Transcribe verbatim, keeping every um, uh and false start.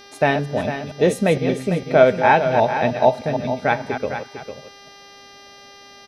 standpoint, this made mixing code ad hoc and often impractical.